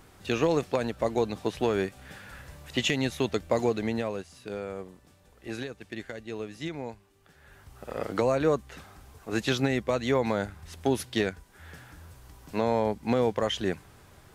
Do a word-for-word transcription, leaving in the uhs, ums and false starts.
тяжелый в плане погодных условий. В течение суток погода менялась, из лета переходила в зиму. Гололед, затяжные подъемы, спуски, но мы его прошли.